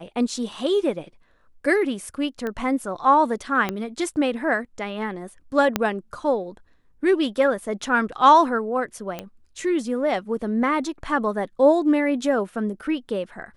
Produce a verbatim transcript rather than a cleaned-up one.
and she hated it. Gertie squeaked her pencil all the time, and it just made her, Diana's, blood run cold. Ruby Gillis had charmed all her warts away. True's you live with a magic pebble that old Mary Jo from the creek gave her.